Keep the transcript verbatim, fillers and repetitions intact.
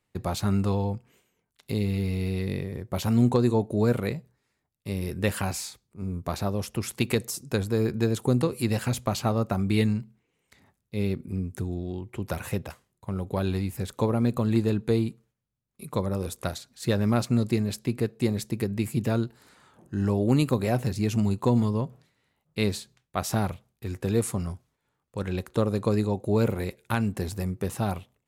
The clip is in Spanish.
pasando, eh, pasando un código cu erre, eh, dejas pasados tus tickets desde, de descuento y dejas pasado también eh, tu, tu tarjeta. Con lo cual le dices, cóbrame con Lidl Pay y cobrado estás. Si además no tienes ticket, tienes ticket digital, lo único que haces, y es muy cómodo, es pasar el teléfono por el lector de código cu erre antes de empezar